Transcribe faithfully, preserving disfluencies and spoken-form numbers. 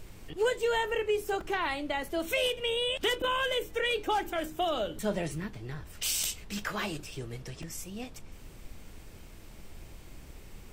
Would you ever be so kind as to feed me? The bowl is three quarters full. So there's not enough. Shh! Be quiet, human. Do you see it?